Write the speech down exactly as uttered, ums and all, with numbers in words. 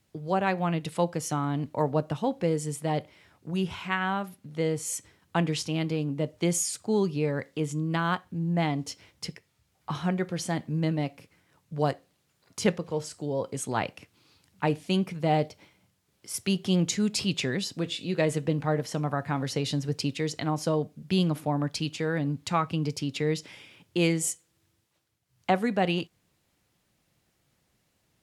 what I wanted to focus on, or what the hope is, is that we have this understanding that this school year is not meant to one hundred percent mimic what typical school is like. I think that speaking to teachers, which you guys have been part of some of our conversations with teachers, and also being a former teacher and talking to teachers, is everybody